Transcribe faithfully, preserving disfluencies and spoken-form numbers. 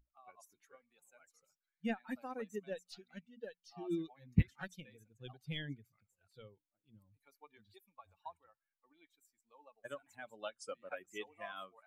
Uh, That's the trick. Yeah, I thought I did that too. I did that too, and I can't get it to play, but Taryn gets it to play. So, you know, because what you're given by the hardware are really just these low-level. I don't have Alexa, but I did have